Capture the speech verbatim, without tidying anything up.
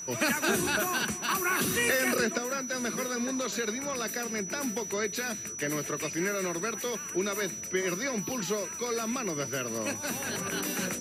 En Restaurante El Mejor del Mundo servimos la carne tan poco hecha que nuestro cocinero Norberto una vez perdió un pulso con las manos de cerdo.